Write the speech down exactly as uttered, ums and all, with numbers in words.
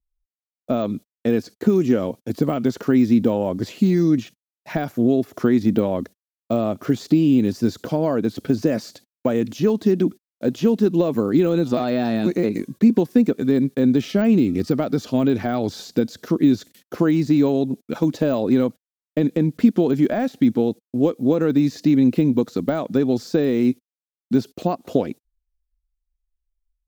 Um, and it's Cujo. It's about this crazy dog, this huge half-wolf crazy dog. Uh, Christine is this car that's possessed by a jilted a jilted lover. You know, and it's oh, like, yeah, yeah. people think of it. And, and The Shining, it's about this haunted house that's cr- is crazy old hotel, you know. And and people, if you ask people, what, what are these Stephen King books about? They will say this plot point.